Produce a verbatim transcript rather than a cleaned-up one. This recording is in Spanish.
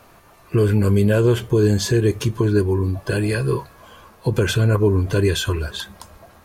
Los nominados pueden ser equipos de voluntariado o personas voluntarias solas.